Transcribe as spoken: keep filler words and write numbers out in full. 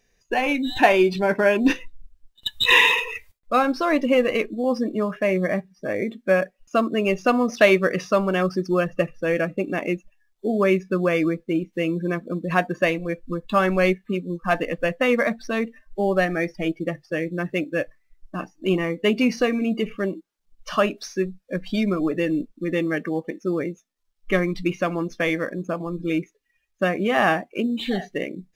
Same page, my friend. Well, I'm sorry to hear that it wasn't your favourite episode, but something is someone's favourite is someone else's worst episode. I think that is always the way with these things, and I've had the same with, with Time Wave. People have had it as their favourite episode or their most hated episode, and I think that that's, you know, they do so many different types of, of humour within within Red Dwarf. It's always going to be someone's favourite and someone's least. So yeah, interesting.